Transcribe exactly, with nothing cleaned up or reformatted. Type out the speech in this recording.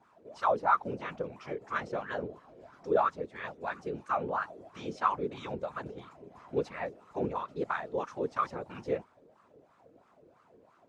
桥下空间整治专项任务，主要解决环境脏乱、低效率利用等问题。目前共有一百多处桥下空间。